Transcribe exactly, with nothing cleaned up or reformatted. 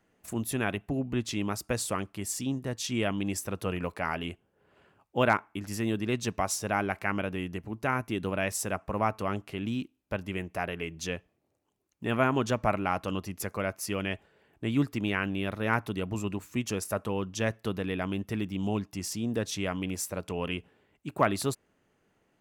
funzionari pubblici, ma spesso anche sindaci e amministratori locali. Ora il disegno di legge passerà alla Camera dei Deputati e dovrà essere approvato anche lì per diventare legge. Ne avevamo già parlato a Notizia Colazione. Negli ultimi anni il reato di abuso d'ufficio è stato oggetto delle lamentele di molti sindaci e amministratori, i quali sostengono